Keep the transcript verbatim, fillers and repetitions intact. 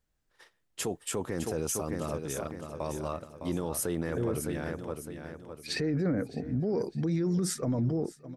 Çok çok Çok çok enteresandı abi ya. enteresandı abi ya. Valla yine olsa yine Evet. yaparım yani. Yaparım yani. Şey değil mi? Bu bu yıldız ama bu